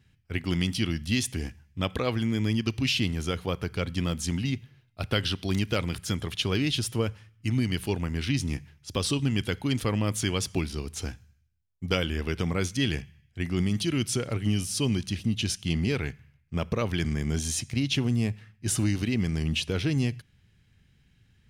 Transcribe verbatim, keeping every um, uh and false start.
регламентирует действия, направленные на недопущение захвата координат Земли, а также планетарных центров человечества иными формами жизни, способными такой информацией воспользоваться. Далее в этом разделе регламентируются организационно-технические меры, направленные на засекречивание и своевременное уничтожение